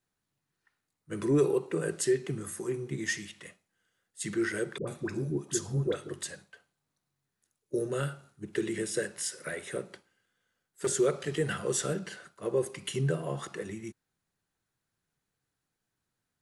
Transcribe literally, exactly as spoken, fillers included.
Mein Bruder Otto erzählte mir folgende Geschichte. Sie beschreibt Onkel Hugo zu hundert Prozent. Oma, mütterlicherseits Reichert, versorgte den Haushalt, gab auf die Kinder Acht, erledigte